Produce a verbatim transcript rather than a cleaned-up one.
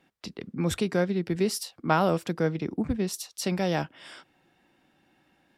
det, måske gør vi det bevidst, meget ofte gør vi det ubevidst, tænker jeg.